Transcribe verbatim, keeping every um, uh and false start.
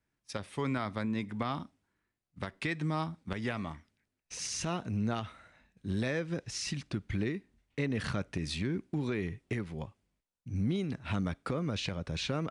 Safona vanegba, vakedma, vayama. Sana, lève s'il te plaît, enecha tes yeux, ure et vois. Min hamakom asher atasham